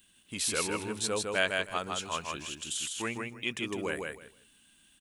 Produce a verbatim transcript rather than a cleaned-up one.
He settled himself back upon his haunches to spring into the way.